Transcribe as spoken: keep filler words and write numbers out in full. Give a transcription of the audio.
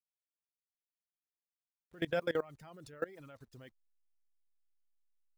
Pretty Deadly are on commentary in an effort to make